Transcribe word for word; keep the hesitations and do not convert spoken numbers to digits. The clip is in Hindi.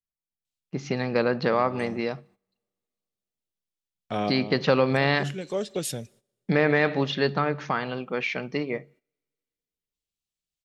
किसी ने गलत जवाब नहीं दिया। ठीक है, आ, चलो मैं पूछ ले कोई क्वेश्चन। मैं मैं पूछ लेता हूँ एक फाइनल क्वेश्चन, ठीक है।